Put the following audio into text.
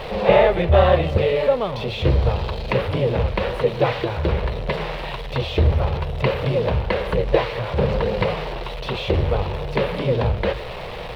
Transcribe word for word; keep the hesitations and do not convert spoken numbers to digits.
Everybody's here. Come on. Tishupa, tequila, sedaka. Tishupa, tequila, sedaka. Tishupa, tequila.